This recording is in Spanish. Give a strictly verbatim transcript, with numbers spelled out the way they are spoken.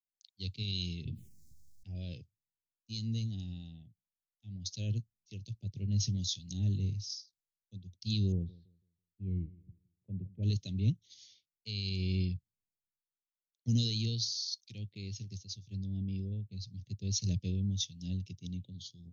ya que uh, tienden a, a mostrar ciertos patrones emocionales, conductivos y conductuales también. Eh, uno de ellos creo que es el que está sufriendo un amigo, que es más que todo es el apego emocional que tiene con su